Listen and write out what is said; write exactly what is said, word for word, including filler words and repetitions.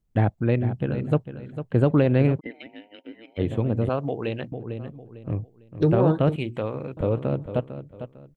đạp lên cái dốc, cái dốc lên đấy, nhảy xuống người ta dắt bộ lên đấy, bộ lên đấy. Ừ. Đúng tớ rồi. tớ thì tớ tớ tớ, tớ, tớ, tớ